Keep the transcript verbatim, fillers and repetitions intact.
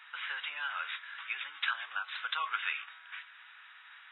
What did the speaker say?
for thirty hours using time-lapse photography.